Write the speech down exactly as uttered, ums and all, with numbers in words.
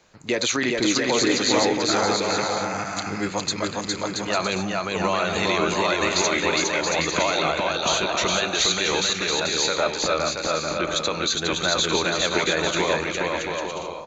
Yeah, just really, yeah, just really positive as well. Um, we move on to move on to move on. Yeah, I mean, yeah, I mean, yeah, Ryan Healy was right next to everybody on the byline. Tremendous skills, and to set up um, um, Lucas Tomlinson, who's now scored in every game as well.